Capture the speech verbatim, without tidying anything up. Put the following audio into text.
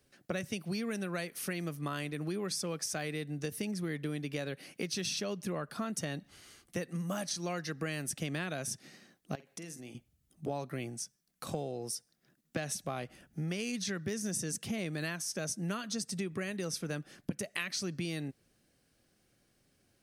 But I think we were in the right frame of mind and we were so excited, and the things we were doing together, it just showed through our content that much larger brands came at us, like Disney, Walgreens, Kohl's, Best Buy. Major businesses came and asked us not just to do brand deals for them, but to actually be in